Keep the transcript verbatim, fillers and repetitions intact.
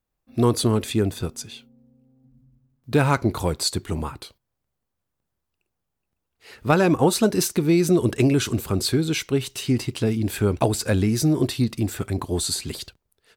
neunzehnhundertvierundvierzig. Der Hakenkreuz-Diplomat. Weil er im Ausland ist gewesen und Englisch und Französisch spricht, hielt Hitler ihn für auserlesen und hielt ihn für ein großes Licht.